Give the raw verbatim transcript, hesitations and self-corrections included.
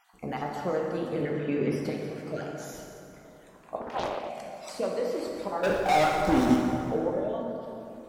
And that's where the interview is taking place. Okay, so this is part of the oral